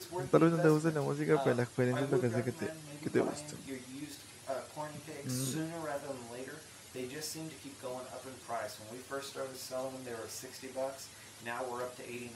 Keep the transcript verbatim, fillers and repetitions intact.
Tal vez no te guste la música, pero la experiencia es lo que hace que te, que te guste. Mm. They just seem to keep going up in price. When we first started selling them, they were sixty bucks. Now we're up to eighty-nine.